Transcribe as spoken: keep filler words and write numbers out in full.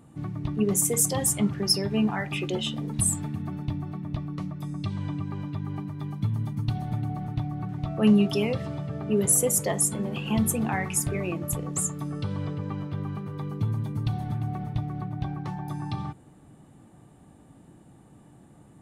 You assist us in preserving our traditions. When you give, you assist us in enhancing our experiences.